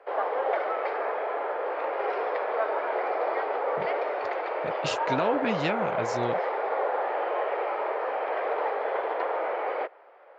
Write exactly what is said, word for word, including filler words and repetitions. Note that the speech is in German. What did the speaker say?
Ich glaube ja, also